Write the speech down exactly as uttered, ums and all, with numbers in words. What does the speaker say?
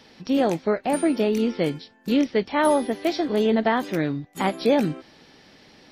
Deal for everyday usage. Use the towels efficiently in a bathroom, at gym,